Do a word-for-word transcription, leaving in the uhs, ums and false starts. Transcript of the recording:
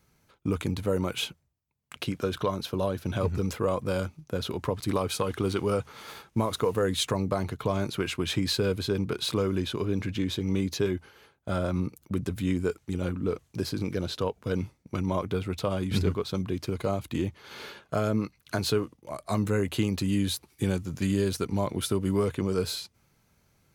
looking to very much keep those clients for life and help mm-hmm. them throughout their, their sort of property life cycle, as it were. Mark's got a very strong bank of clients, which which he's servicing, but slowly sort of introducing me to, um, with the view that, you know, look, this isn't going to stop when, when Mark does retire. You've mm-hmm. still got somebody to look after you. Um, and so I'm very keen to use, you know, the, the years that Mark will still be working with us